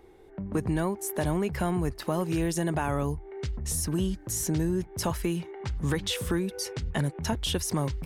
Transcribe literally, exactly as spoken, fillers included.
With notes that only come with twelve years in a barrel, sweet, smooth toffee, rich fruit, and a touch of smoke.